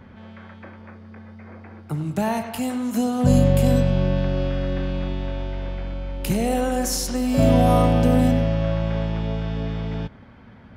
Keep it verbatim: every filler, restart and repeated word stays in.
I'm back in the Lincoln, carelessly wandering